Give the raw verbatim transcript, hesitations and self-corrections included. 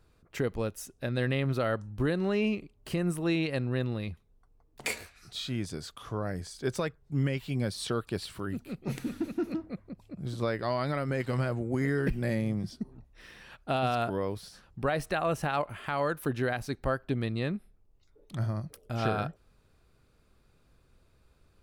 triplets, and their names are Brinley, Kinsley, and Rinley. Jesus Christ. It's like making a circus freak. It's like, oh, I'm going to make them have weird names. That's uh, gross. Bryce Dallas How- Howard for Jurassic Park Dominion. Uh-huh. Uh, sure.